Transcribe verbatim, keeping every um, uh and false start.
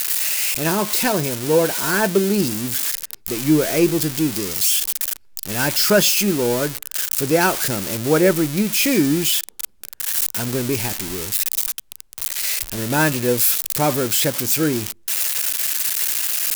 And I'll tell him, Lord, I believe that you are able to do this. And I trust you, Lord, for the outcome. And whatever you choose, I'm going to be happy with. I'm reminded of Proverbs chapter three,